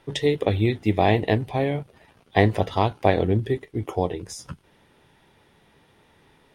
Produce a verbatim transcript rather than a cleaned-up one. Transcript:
Als Videotape erhielt Divine Empire einen Vertrag bei Olympic Recordings.